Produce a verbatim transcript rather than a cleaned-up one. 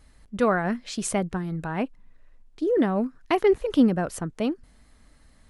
"Dora," she said by and by, "do you know, I've been thinking about something."